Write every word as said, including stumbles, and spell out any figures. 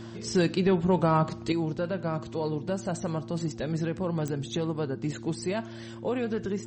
კიდევ უფრო გააქტიურდა და გააქტუალურდა სასამართლო სისტემის რეფორმაზე მსჯელობა და დისკუსია. ორივე დღის